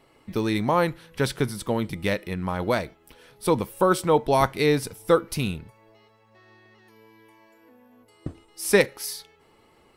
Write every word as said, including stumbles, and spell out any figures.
deleting mine just because it's going to get in my way. So the first note block is thirteen, six,